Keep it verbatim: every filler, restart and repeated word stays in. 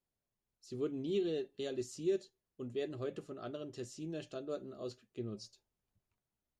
Sie wurden nie realisiert und werden heute von anderen Tessiner Standorten aus genutzt.